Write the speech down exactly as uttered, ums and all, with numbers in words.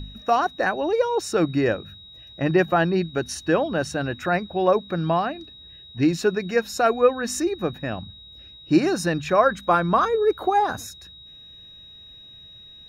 thought, that will he also give. And if I need but stillness and a tranquil open mind, these are the gifts I will receive of him. He is in charge by my request.